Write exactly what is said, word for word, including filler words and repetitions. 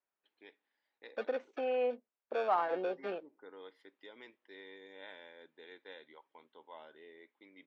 Perché eh, Potresti eh, provarlo, lo sì. zucchero effettivamente è deleterio a quanto pare, e quindi